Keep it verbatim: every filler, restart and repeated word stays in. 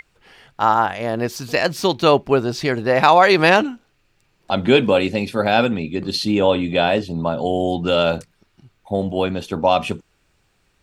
Uh, and it's, it's Edsel Dope with us here today. How are you, man? I'm good, buddy. Thanks for having me. Good to see all you guys and my old uh, homeboy, Mister Bob Chappelle.